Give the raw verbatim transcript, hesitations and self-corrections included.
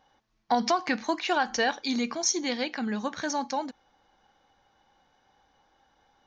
En tant que procurateur, il est considéré comme le représentant de